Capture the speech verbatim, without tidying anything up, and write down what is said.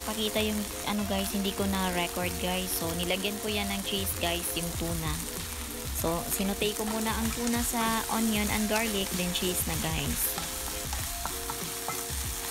Pakita yung ano guys, hindi ko na record guys. So nilagyan ko yan ng cheese guys, yung tuna. So sinutay ko muna ang tuna sa onion and garlic, then cheese na guys.